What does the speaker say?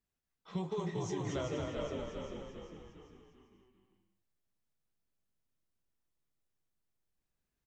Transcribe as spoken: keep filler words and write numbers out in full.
Uy, sí, claro, claro.